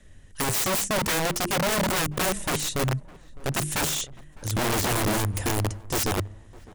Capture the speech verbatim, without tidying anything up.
I fish for God to get on with my fishing, but the fish, as well as all mankind, desire